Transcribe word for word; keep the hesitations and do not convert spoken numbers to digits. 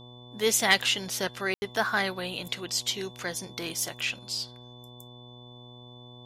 This action separated the highway into its two present-day sections.